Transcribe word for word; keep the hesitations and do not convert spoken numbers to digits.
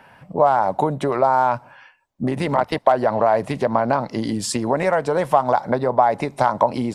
ว่าคุณจุฬามีที่มาที่ไปอย่างไรที่จะมานั่ง อี อี ซี วันนี้เราจะได้ฟังละนโยบายทิศทางของ อี